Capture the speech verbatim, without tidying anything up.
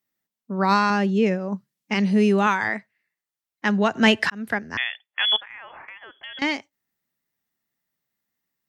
raw you and who you are and what might come from that.